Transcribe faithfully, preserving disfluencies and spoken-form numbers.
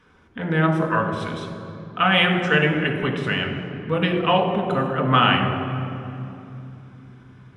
And now for Argus. I am treading a quicksand, but it ought to cover a mine.